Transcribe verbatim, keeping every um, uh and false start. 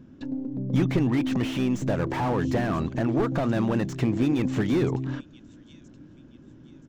You can reach machines that are powered down and work on them when it's convenient for you.